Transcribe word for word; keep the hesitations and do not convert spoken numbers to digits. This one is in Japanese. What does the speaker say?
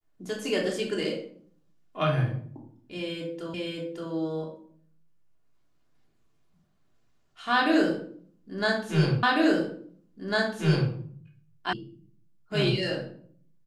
じゃあ次私行くで。はいはい。えっと、えっと、春、夏、うん、春、夏、うん、うん。冬。